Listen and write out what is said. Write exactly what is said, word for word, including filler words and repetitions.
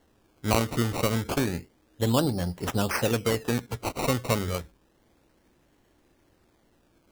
nineteen seventeen. The monument is now celebrating its centennial.